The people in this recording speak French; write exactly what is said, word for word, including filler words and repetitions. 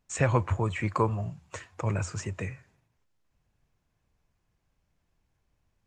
s'est reproduit comment dans la société?